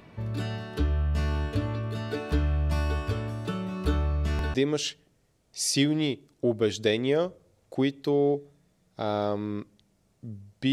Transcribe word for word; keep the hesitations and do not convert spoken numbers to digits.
Да имаш силни убеждения, които ам,